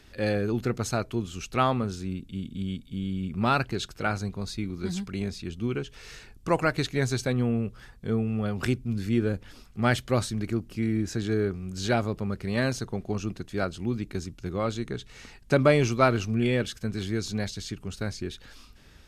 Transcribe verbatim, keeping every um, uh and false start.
uh, ultrapassar todos os traumas e, e, e, e marcas que trazem consigo das uhum. experiências duras, procurar que as crianças tenham um, um, um ritmo de vida mais próximo daquilo que seja desejável para uma criança, com um conjunto de atividades lúdicas e pedagógicas. Também ajudar as mulheres que tantas vezes nestas circunstâncias